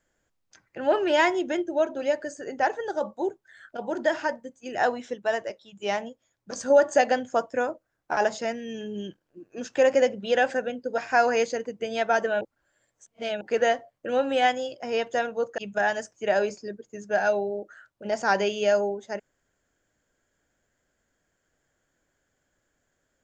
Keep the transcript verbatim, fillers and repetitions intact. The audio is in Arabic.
المهم يعني بنت برضه ليها قصة. انت عارف ان غبور غبور ده حد تقيل قوي في البلد اكيد يعني، بس هو اتسجن فترة علشان مشكلة كده كبيرة، فبنته باعها وهي شالت الدنيا بعد ما نام وكده. المهم يعني هي بتعمل بودكاست بقى ناس كتير قوي، سليبرتيز بقى و... وناس عادية ومش عارف.